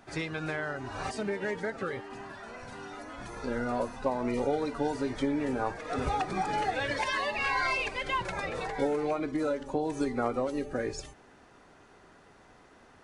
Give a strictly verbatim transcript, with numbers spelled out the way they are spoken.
team in there, and it's going to be a great victory. They're all calling me Ole Kolzig Junior now. Well, we want to be like Kolzig now, don't you, Price?